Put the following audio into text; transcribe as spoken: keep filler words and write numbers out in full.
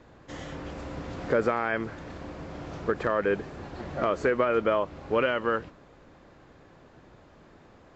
Because I'm retarded. Oh, Saved by the Bell. Whatever.